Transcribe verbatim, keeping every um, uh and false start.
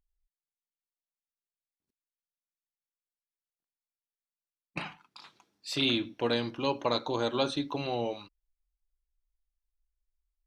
Sí, por ejemplo, para cogerlo así como